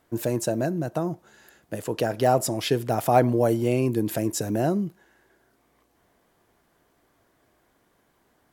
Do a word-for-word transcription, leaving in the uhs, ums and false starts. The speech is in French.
une fin de semaine, mettons, ben, il faut qu'elle regarde son chiffre d'affaires moyen d'une fin de semaine.